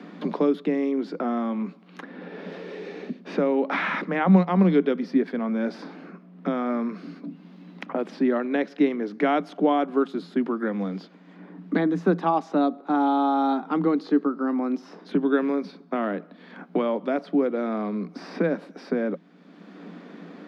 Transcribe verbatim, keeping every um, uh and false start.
some close games. Um, so, man, I'm gonna, I'm gonna go W C F N on this. Um, let's see. Our next game is God Squad versus Super Gremlins. Man, this is a toss-up. Uh, I'm going Super Gremlins. Super Gremlins? All right. Well, that's what um, Seth said.